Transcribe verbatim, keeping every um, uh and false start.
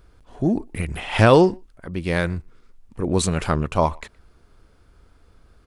Who in hell? I began, but it wasn't a time to talk.